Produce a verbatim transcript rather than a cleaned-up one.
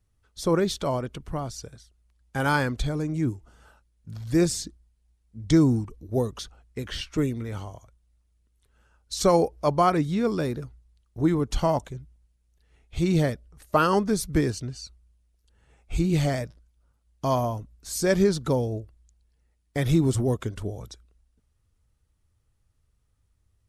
So they started the process. And I am telling you, this dude works extremely hard. So about a year later, we were talking. He had found this business. He had uh, set his goal, and he was working towards it.